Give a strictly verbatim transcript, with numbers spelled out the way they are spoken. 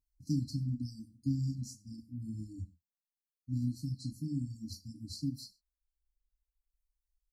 think till about games that were manufactured for use that were subs-